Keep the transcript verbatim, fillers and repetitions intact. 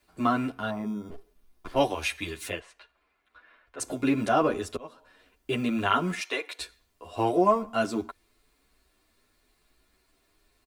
man ein Horrorspielfest. Das Problem dabei ist doch, in dem Namen steckt Horror, also